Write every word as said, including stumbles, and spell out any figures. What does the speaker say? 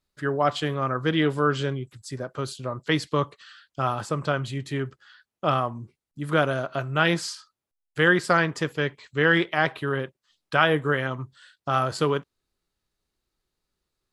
If you're watching on our video version, you can see that posted on Facebook, uh, sometimes YouTube. Um, you've got a, a nice, very scientific, very accurate diagram. Uh, so it